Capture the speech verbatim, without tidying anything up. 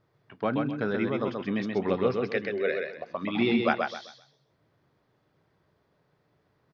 Topònim que deriva dels primers pobladors d'aquest llogaret, la família Ibars.